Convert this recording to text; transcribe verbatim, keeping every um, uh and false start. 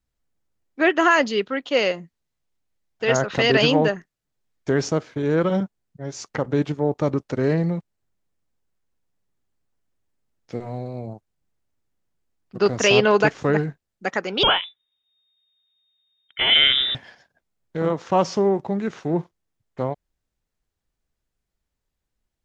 Verdade, por quê? Ah, acabei Terça-feira de voltar ainda? terça-feira, mas acabei de voltar do treino, então tô Do cansado treino da, porque da, foi. da academia? Eu faço Kung Fu, então